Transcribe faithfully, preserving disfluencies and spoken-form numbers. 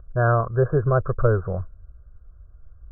Now, this is my proposal.